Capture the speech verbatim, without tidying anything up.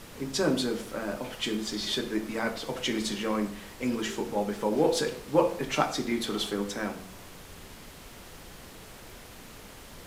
In terms of uh, opportunities, you said that you had opportunity to join English football before. What's it, what attracted you to Huddersfield Town?